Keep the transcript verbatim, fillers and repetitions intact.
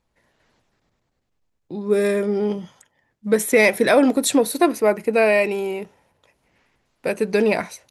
و بس يعني في الاول ما كنتش مبسوطه، بس بعد كده يعني بقت الدنيا احسن.